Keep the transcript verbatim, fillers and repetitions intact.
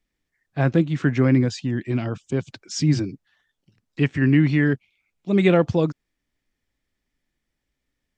and thank you for joining us here in our fifth season. If you're new here, let me get our plugs